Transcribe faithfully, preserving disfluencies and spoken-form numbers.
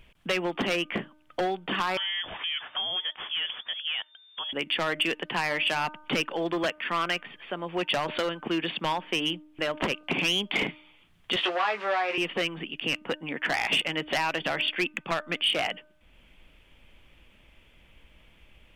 they will take old tires. They charge you at the tire shop, take old electronics, some of which also include a small fee. They'll take paint, just a wide variety of things that you can't put in your trash, and it's out at our street department shed.